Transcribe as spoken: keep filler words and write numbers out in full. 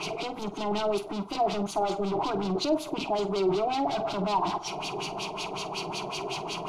Champions don't always consider themselves important just because they're rare or correct.